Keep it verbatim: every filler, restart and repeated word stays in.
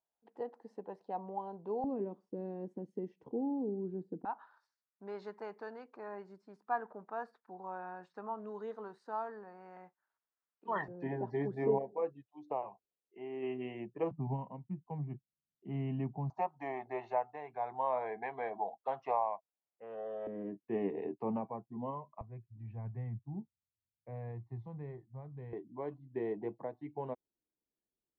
Peut-être que c'est parce qu'il y a moins d'eau, alors ça ça sèche trop ou je sais pas. Mais j'étais étonnée qu'ils utilisent pas le compost pour, heu, justement nourrir le sol et et Ouais, le je faire je je pousser. vois pas du tout ça et très souvent, en plus, comme je et le concept de des jardins également, heu, même, heu, bon, quand tu as, heu, tes ton appartement avec du jardin et tout, heu, ce sont des genre des on va dire des des pratiques qu'on a